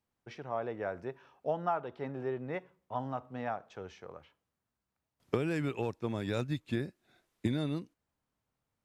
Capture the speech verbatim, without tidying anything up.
hale geldi. Onlar da kendilerini anlatmaya çalışıyorlar. Öyle bir ortama geldik ki inanın